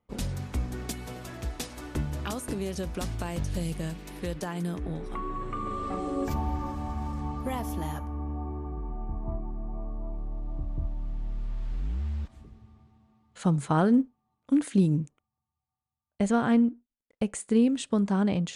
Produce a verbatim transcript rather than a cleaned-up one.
Ausgewählte Blogbeiträge für deine Ohren. RefLab. Vom Fallen und Fliegen. Es war eine extrem spontane Entscheidung.